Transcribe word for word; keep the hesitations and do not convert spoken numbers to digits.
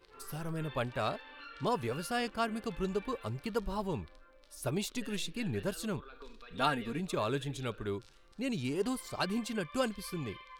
విస్తారమైన పంట మా వ్యవసాయ కార్మిక బృందపు అంకితభావం, సమిష్టి కృషికి నిదర్శనం. దాని గురించి ఆలోచించినప్పుడు నేను ఏదో సాధించినట్టు అనిపిస్తుంది.